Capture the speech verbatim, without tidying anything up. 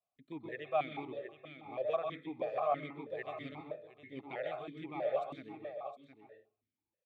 ଟିକୁ ଭେଡ଼ିବା ଆଗରୁ ଗୋବରଟିକୁ ବାହାର ଆଡ଼କୁ ଭେଡ଼ି ଦିଅନ୍ତୁ। ଟିକୁ ଟାଣି ହୋଇଥିବା ଅବସ୍ଥାରେ